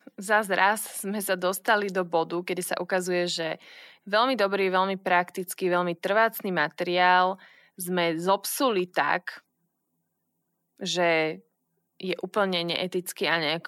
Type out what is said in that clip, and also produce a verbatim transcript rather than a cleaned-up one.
Zas raz sme sa dostali do bodu, kedy sa ukazuje, že veľmi dobrý, veľmi praktický, veľmi trvácný materiál sme zopsuli tak, že je úplne neetický a